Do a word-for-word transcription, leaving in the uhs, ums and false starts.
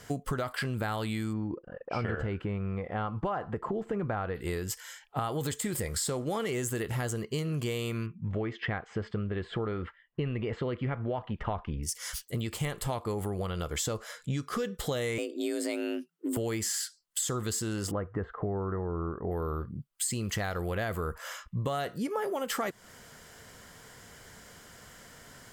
production value sure. undertaking. Um, but the cool thing about it is, uh, well, there's two things. So one is that it has an in-game voice chat system that is sort of in the game. So like you have walkie-talkies and you can't talk over one another. So you could play using voice services like Discord or or Steam Chat or whatever, but you might want to try